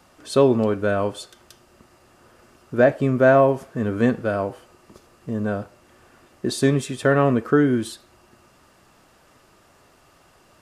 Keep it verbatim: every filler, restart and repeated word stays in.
solenoid valves, vacuum valve and a vent valve. And uh, as soon as you turn on the cruise,